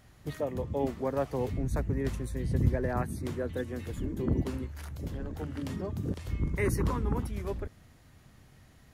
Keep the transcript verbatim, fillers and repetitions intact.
Ho guardato un sacco di recensioni sia di Galeazzi e di altra gente su YouTube, quindi mi hanno convinto. E il secondo motivo,